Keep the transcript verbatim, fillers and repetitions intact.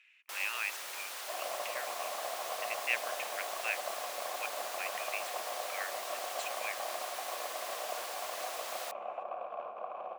My eyes moved voluntarily, and endeavored to recollect what my duties were regarding the destroyer.